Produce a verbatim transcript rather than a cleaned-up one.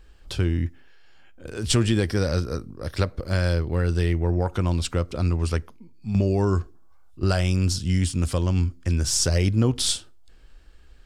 to. It showed you like a, a, a clip uh, where they were working on the script, and there was like more lines used in the film in the side notes.